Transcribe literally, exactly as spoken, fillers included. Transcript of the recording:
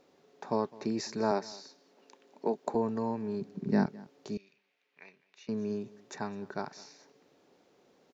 Tortillas Okonomiyaki and Chimichangas